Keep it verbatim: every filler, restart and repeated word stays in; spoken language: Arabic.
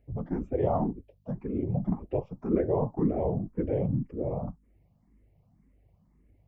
فاكهة سريعة وبتتاكل، ممكن أحطها في التلاجة وأكلها وكده يعني، بتبقى